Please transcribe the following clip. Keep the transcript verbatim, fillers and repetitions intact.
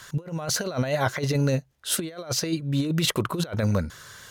बोरमा सोलानाय आखाइजोंनो सुयालासै बियो बिस्कुटखौ जादोंमोन।